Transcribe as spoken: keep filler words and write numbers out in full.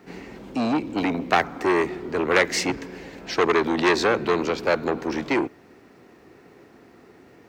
i l'impacte del Brexit sobre Dullesa ha estat molt positiu.